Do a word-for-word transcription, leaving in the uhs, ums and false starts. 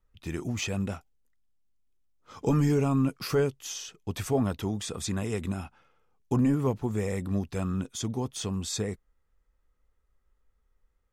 till det okända. Om hur han sköts och tillfångatogs av sina egna och nu var på väg mot en så gott som säker